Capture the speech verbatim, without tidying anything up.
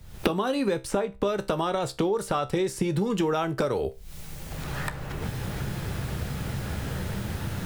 તમારી વેબસાઇટ પર તમારા સ્ટોર સાથે સીધું જોડાણ કરો.